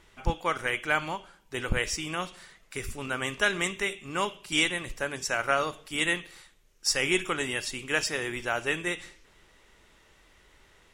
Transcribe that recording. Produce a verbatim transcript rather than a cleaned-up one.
Un poco el reclamo de los vecinos que fundamentalmente no quieren estar encerrados, quieren seguir con la idiosincrasia de Villa Allende.